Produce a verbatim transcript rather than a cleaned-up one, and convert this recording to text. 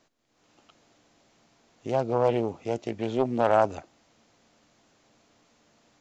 Я говорю, я тебе безумно рада.